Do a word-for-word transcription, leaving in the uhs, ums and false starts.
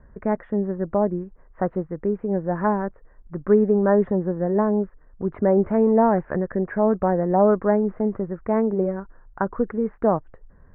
actions of the body, such as the beating of the heart, the breathing motions of the lungs, which maintain life and are controlled by the lower brain centers of ganglia, are quickly stopped.